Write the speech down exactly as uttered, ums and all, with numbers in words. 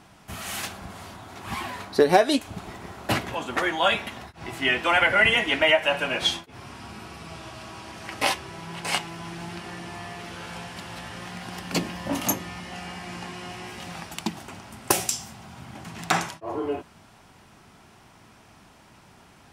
Is it heavy? Oh, it's very light. If you don't have a hernia, you may have to after this. Government.